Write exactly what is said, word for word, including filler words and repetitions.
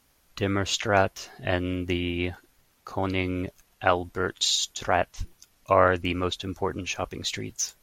Dimmerstraat and the Koning Albertstraat are the most important shopping streets.